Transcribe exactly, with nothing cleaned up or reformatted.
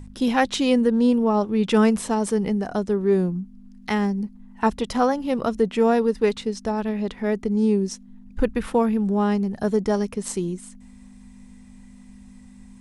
Kihachi in the meanwhile rejoined Sazan in the other room, and, after telling him of the joy with which his daughter had heard the news, put before him wine and other delicacies.